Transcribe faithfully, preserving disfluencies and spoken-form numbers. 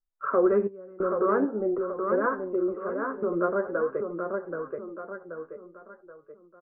Jauregiaren ondoan, mende ondoan, elizara, ondarrak daude, ondarrak daude, ondarrak daude, ondarrak daude.